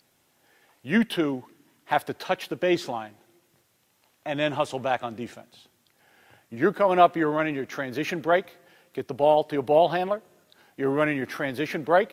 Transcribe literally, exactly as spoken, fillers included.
You two have to touch the baseline and then hustle back on defense. You're coming up, you're running your transition break, get the ball to your ball handler. You're running your transition break,